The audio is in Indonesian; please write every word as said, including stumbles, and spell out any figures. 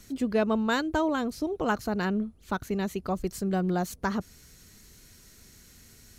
juga memantau langsung pelaksanaan vaksinasi covid sembilan belas tahap